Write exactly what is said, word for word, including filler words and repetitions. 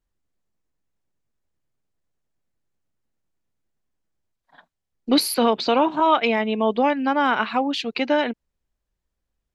بص، هو بصراحة يعني موضوع ان انا احوش وكده